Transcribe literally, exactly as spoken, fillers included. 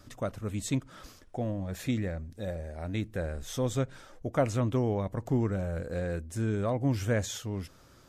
vinte e quatro para vinte e cinco, com a filha a Anita Souza. O Carlos andou à procura de alguns versos